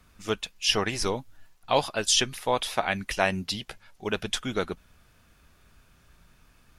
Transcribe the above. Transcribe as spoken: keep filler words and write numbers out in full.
wird Chorizo auch als Schimpfwort für einen kleinen Dieb oder Betrüger gebraucht.